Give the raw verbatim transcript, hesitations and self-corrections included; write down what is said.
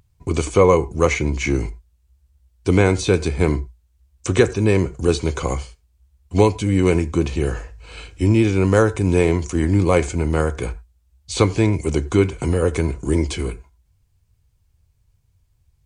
with a fellow Russian Jew. The man said to him, "Forget the name Reznikov. It won't do you any good here. You need an American name for your new life in America, something with a good American ring to it."